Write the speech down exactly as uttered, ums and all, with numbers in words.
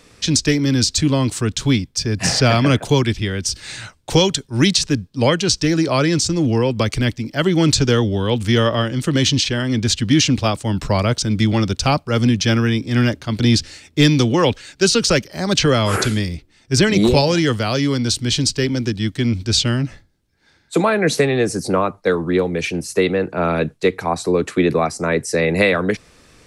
statement is too long for a tweet. It's uh, I'm going to quote it here. It's, quote, reach the largest daily audience in the world by connecting everyone to their world via our information sharing and distribution platform products and be one of the top revenue generating internet companies in the world. This looks like amateur hour to me. Is there any yeah. quality or value in this mission statement that you can discern? So my understanding is it's not their real mission statement. Uh, Dick Costolo tweeted last night saying, hey, our mission